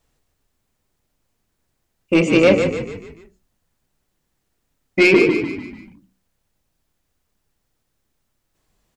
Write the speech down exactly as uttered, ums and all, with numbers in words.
Sí, sí, es. Sí.